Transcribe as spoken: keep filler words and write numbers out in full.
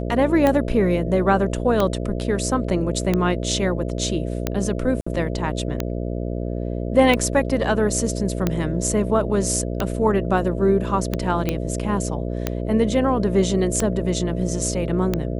At every other period, they rather toiled to procure something which they might share with the chief, as a proof of their attachment, than expected other assistance from him, save what was afforded by the rude hospitality of his castle, and the general division and subdivision of his estate among them.